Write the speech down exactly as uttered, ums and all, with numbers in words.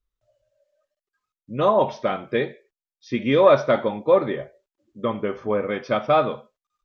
No obstante, siguió hasta Concordia, donde fue rechazado.